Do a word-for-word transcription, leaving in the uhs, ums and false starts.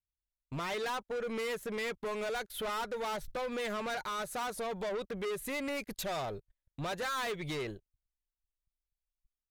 माइलापुर मेस में पोंगलक स्वाद वास्तव में हमर आशा सँ बहुत बेसी नीक छल। मजा आबि गेल।